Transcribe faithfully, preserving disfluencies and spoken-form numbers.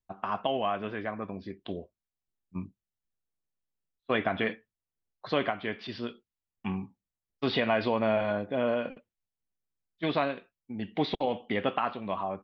啊打斗啊这些这样的东西多，嗯，所以感觉，所以感觉其实，嗯，之前来说呢，呃，就算你不说别的大众的好，